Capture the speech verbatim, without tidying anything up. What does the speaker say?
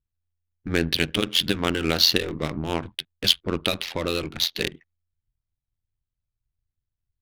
Mentre tots demanen la seva mort, és portat fora del castell.